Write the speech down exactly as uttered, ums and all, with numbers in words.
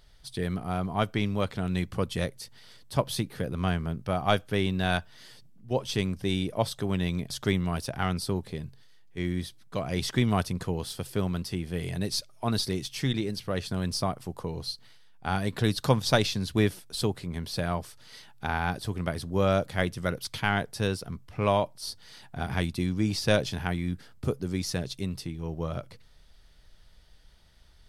Jim. Um, I've been working on a new project, top secret at the moment, but I've been uh, watching the Oscar-winning screenwriter Aaron Sorkin, who's got a screenwriting course for film and T V, and it's honestly, it's truly inspirational, insightful course. Uh, it includes conversations with Sorkin himself, uh, talking about his work, how he develops characters and plots, uh, how you do research and how you put the research into your work.